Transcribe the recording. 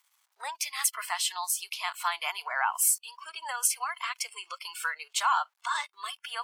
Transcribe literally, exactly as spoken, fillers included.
LinkedIn has professionals you can't find anywhere else, including those who aren't actively looking for a new job, but might be